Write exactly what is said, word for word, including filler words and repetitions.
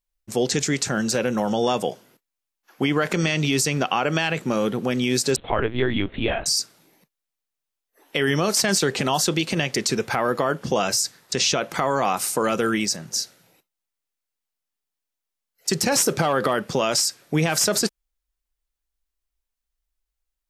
voltage returns at a normal level. We recommend using the automatic mode when used as part of your U P S. A remote sensor can also be connected to the PowerGuard Plus to shut power off for other reasons. To test the PowerGuard Plus, we have substituted